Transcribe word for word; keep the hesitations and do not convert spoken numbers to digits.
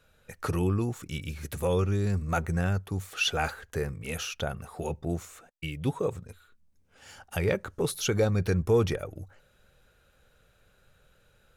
królów i ich dwory, magnatów, szlachtę, mieszczan, chłopów i duchownych. A jak postrzegamy ten podział?